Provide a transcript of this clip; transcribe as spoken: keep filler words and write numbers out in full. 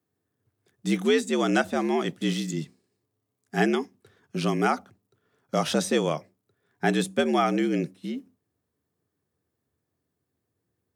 Digwez wa naferman e plijidi. Un an, Jean-Marc, ur chasse war. Un deus pem war nugen ki,